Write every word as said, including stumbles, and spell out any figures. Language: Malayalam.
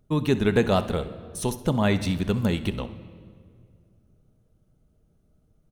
യോഗ്യ ദൃഢഗാത്രർ സ്വസ്ഥമായ ജീവിതം നയിക്കുന്നു.